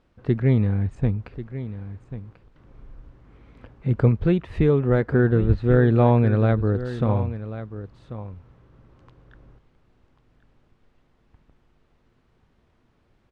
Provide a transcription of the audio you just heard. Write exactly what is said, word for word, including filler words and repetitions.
Tigrina, I think. Tigrina, I think. A complete field record of his very long and elaborate song. and elaborate song.